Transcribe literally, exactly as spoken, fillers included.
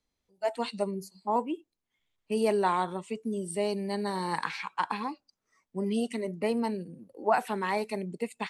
وجات واحدة من صحابي هي اللي عرفتني ازاي ان انا احققها، وان هي كانت دايما واقفة معايا، كانت بتفتح